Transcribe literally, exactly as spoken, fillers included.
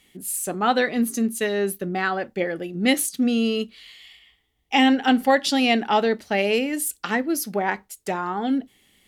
Some other instances, the mallet barely missed me. And unfortunately, in other plays, I was whacked down.